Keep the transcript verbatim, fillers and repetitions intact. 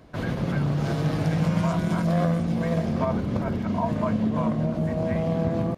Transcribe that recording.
Pilot pressure on microphone has been reached.